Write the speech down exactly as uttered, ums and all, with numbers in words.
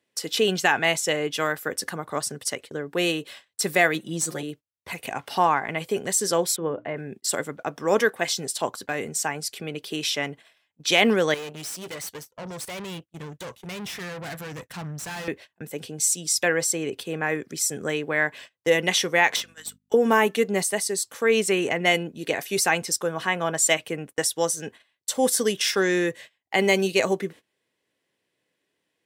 to change that message or for it to come across in a particular way, to very easily pick it apart. And I think this is also um, sort of a, a broader question that's talked about in science communication generally, and you see this with almost any, you know, documentary or whatever that comes out. I'm thinking Seaspiracy that came out recently, where the initial reaction was, oh my goodness, this is crazy. And then you get a few scientists going, well, hang on a second, this wasn't totally true. And then you get a whole people